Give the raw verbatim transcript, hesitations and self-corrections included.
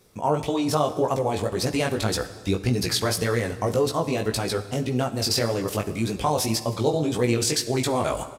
Our employees of or otherwise represent the advertiser. The opinions expressed therein are those of the advertiser and do not necessarily reflect the views and policies of Global News Radio six forty Toronto.